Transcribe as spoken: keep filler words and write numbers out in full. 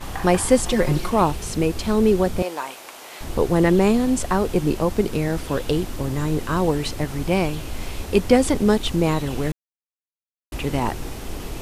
My sister and Crofts may tell me what they like, but when a man's out in the open air for eight or nine hours every day, it doesn't much matter where after that.